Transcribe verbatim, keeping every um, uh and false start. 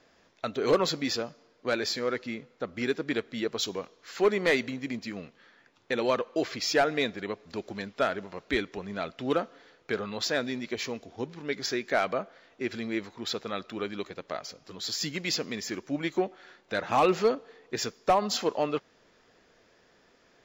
Então, eu não sabia, well, a senhora aqui, está vira, está vira, pia, passou, foi em mei vinte vinte e um, ela agora oficialmente deve documentar, deve papel, pôr na altura, pero não sendo indicação que o hobby por meio que se acaba, e ele vai cruzar na altura de lo que está passa. Então, nós seguimos o Ministério Público, derhalve, é se tans voor onder